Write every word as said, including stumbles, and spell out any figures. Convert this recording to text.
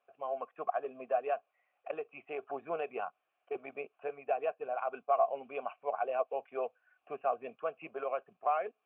ما هو مكتوب على الميداليات التي سيفوزون بها. في ميداليات الألعاب البارا أولمبية محفور عليها طوكيو ألفين وعشرين بلغة برايل،